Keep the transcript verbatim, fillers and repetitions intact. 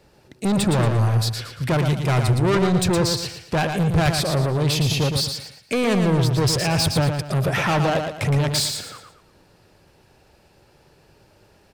into our lives. We've got to get God's word into us. That impacts our relationships. And there's this aspect of how that connects